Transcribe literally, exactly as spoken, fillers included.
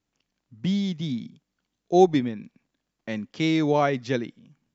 B D Obimin and K Y Jelly